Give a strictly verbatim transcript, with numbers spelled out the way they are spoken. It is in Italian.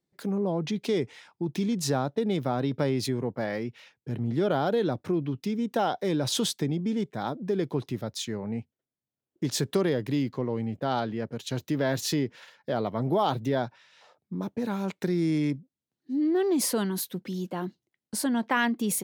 tecnologiche utilizzate nei vari paesi europei per migliorare la produttività e la sostenibilità delle coltivazioni. Il settore agricolo in Italia, per certi versi, è all'avanguardia, ma per altri... Non ne sono stupita. Sono tanti i